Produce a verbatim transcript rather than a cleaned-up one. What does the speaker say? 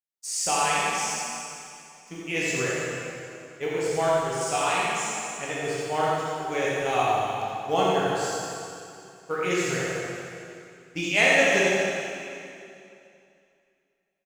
signs to Israel. It was marked with signs, and it was marked with uh, wonders for Israel. The end of the